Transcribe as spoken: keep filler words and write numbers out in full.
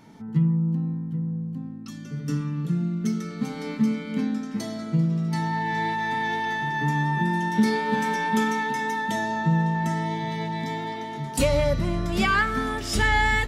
Kiedym ja szedł